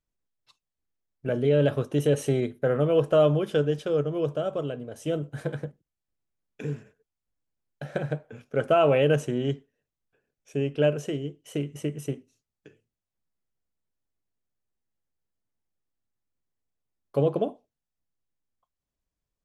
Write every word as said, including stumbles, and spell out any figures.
La Liga de la Justicia sí, pero no me gustaba mucho, de hecho no me gustaba por la animación. Pero estaba buena, sí. Sí, claro, sí, sí, sí, sí. ¿Cómo, cómo?